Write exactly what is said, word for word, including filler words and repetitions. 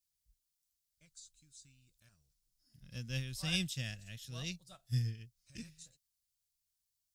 X Q C L. Uh, the same right. chat, actually. Well, what's up?